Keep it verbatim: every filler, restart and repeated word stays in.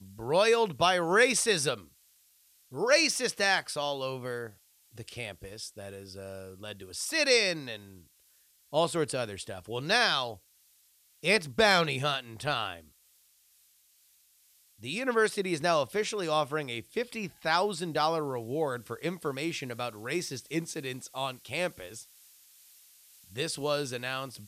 broiled by racism. Racist acts all over the campus that has uh, led to a sit-in and all sorts of other stuff. Well, now it's bounty hunting time. The university is now officially offering a fifty thousand dollars reward for information about racist incidents on campus. This was announced